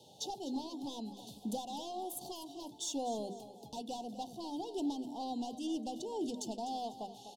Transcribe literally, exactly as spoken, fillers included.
شب ما هم دراز خواهد شد، اگر به خانه من آمدی به جای چراغ.